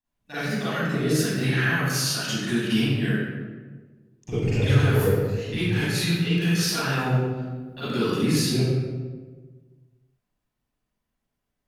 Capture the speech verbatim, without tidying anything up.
I think the hard thing is like they have such a good game here. You potential for have it. Apex, you have Apex style abilities. Yep.